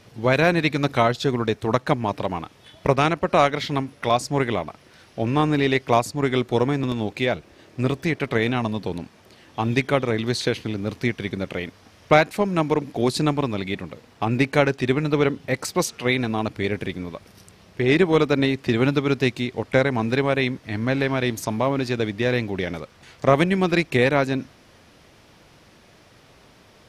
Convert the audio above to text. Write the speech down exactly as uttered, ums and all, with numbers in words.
വരാനിരിക്കുന്ന കാഴ്ചകളുടെ തുടക്കം മാത്രമാണ്. പ്രധാനപ്പെട്ട ആകർഷണം ക്ലാസ് മുറികളാണ്. ഒന്നാം നിലയിലെ ക്ലാസ് മുറികൾ പുറമേ നിന്ന് നോക്കിയാൽ നിർത്തിയിട്ട ട്രെയിനാണെന്ന് തോന്നും. അന്തിക്കാട് റെയിൽവേ സ്റ്റേഷനിൽ നിർത്തിയിട്ടിരിക്കുന്ന ട്രെയിൻ. പ്ലാറ്റ്ഫോം നമ്പറും കോച്ച് നമ്പറും നൽകിയിട്ടുണ്ട്. അന്തിക്കാട് തിരുവനന്തപുരം എക്സ്പ്രസ് ട്രെയിൻ എന്നാണ് പേരിട്ടിരിക്കുന്നത്. പേര് പോലെ തന്നെ തിരുവനന്തപുരത്തേക്ക് ഒട്ടേറെ മന്ത്രിമാരെയും എം എൽ എമാരെയും സംഭാവന ചെയ്ത വിദ്യാലയം കൂടിയാണിത്. റവന്യൂ മന്ത്രി കെ രാജൻ